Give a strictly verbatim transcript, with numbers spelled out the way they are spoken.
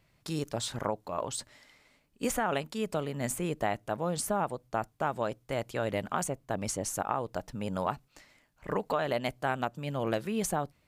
Kiitosrukous. Isä, olen kiitollinen siitä, että voin saavuttaa tavoitteet, joiden asettamisessa autat minua. Rukoilen, että annat minulle viisautta